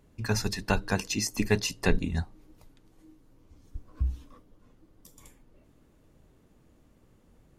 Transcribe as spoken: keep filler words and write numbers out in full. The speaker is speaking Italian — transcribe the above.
Unica società calcistica cittadina.